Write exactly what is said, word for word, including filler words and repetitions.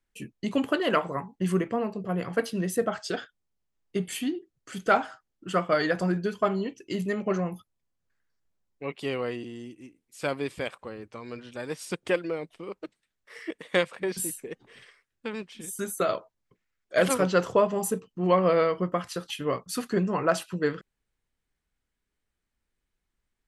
Tu- Il comprenait l'ordre, hein. Il voulait pas en entendre parler. En fait, il me laissait partir. Et puis, plus tard, genre, euh, il attendait deux trois minutes et il venait me rejoindre. Ok, ouais, il, il savait faire, quoi. Il était en mode, je la laisse se calmer un peu. Et après, j'y C- vais. Ça me tue. C'est ça. Elle sera déjà trop avancée pour pouvoir euh, repartir, tu vois. Sauf que non, là, je pouvais